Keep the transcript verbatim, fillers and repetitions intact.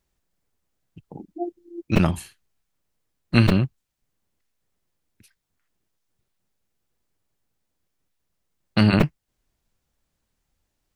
No. Ujú. Ujú.